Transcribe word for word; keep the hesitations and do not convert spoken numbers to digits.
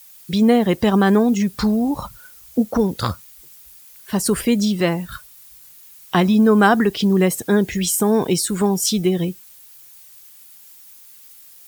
binaire et permanent du pour ou contre, face aux faits divers, à l'innommable qui nous laisse impuissants et souvent sidérés.